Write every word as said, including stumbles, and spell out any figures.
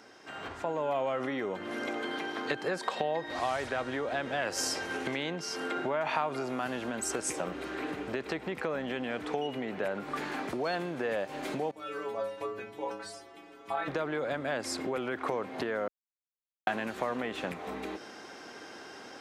Follow our view. It is called I W M S, means Warehouses Management System. The technical engineer told me that when the mobile robot put the box, I W M S will record their information.